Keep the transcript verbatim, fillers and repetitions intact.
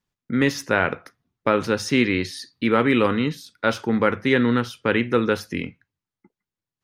Més tard, pels assiris i babilonis, es convertí en un esperit del destí.